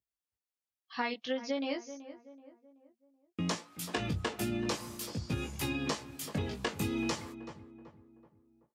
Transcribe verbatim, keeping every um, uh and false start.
Hydrogen is